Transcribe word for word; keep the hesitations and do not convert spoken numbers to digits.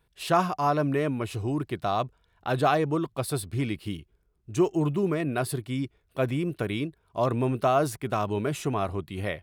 شاہ عالم نے مشہور کتاب عجائب القصص بھی لکھی جو اردو میں نثر کی قدیم ترین اور ممتاز کتابوں میں شمار ہوتی ہے.